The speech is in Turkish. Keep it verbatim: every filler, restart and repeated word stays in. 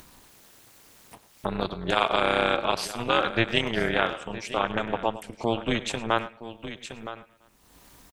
Anladım. Ya eee, aslında dediğin gibi yani sonuçta annem babam Türk olduğu için ben olduğu için ben